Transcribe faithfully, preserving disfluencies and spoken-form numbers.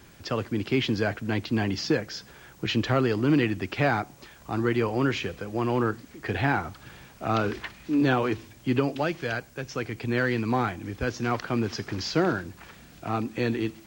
the Telecommunications Act of nineteen ninety-six, which entirely eliminated the cap on radio ownership that one owner could have. Uh, now, if you don't like that, that's like a canary in the mine. I mean, if that's an outcome that's a concern, um, and it